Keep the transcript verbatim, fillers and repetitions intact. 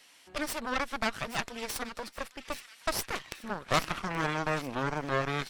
En ons vanmôre vandag in die atelier saam met ons Prof Pieter Verster. Nou, wat gaan we nou môre môre